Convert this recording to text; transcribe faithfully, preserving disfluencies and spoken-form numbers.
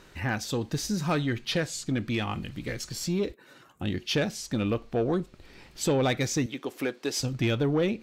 Yeah, so this is how your chest is going to be on. If you guys can see it on your chest, it's going to look forward. So like I said, you could flip this the other way